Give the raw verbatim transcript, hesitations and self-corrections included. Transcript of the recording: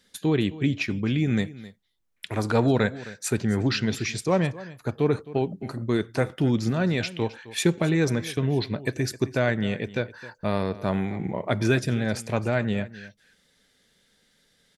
истории, притчи, былины, разговоры с этими высшими существами, в которых по- как бы трактуют знания, что все полезно, все нужно, это испытание, это а, там обязательное страдание.